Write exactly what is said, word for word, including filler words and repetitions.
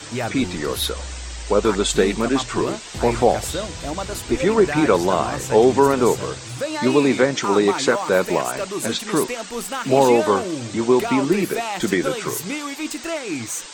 Repeat to yourself whether the statement is true or false. If you repeat a lie over and over, you will eventually accept that lie as true. Moreover, you will believe it to be the truth.